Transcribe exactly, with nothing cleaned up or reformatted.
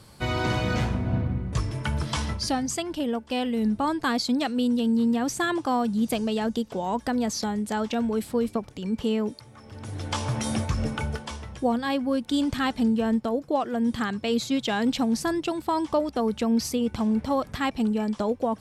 上星期六嘅聯邦大選入面，仍然有三個議席未有結果，今日上晝將會恢復點票。王毅會見太平洋島國論壇秘書長，重申中方高度重視同太平洋島國